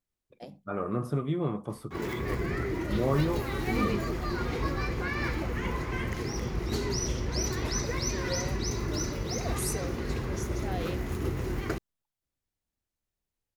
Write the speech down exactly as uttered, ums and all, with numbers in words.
Ok. Allora, non sono vivo ma posso crescere. Muoio e non muoio. Adesso ci posso, sai.